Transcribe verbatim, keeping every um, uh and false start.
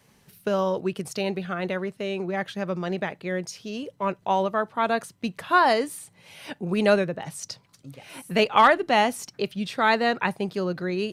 feel we can stand behind everything. We actually have a money back guarantee on all of our products because we know they're the best. Yes. They are the best. If you try them, I think you'll agree.